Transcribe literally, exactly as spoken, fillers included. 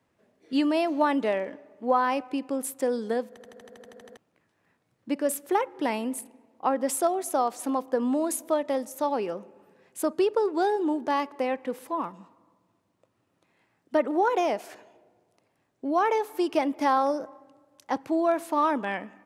You may wonder why people still live there. Because floodplains are the source of some of the most fertile soil, so people will move back there to farm. But what if? What if we can tell a poor farmer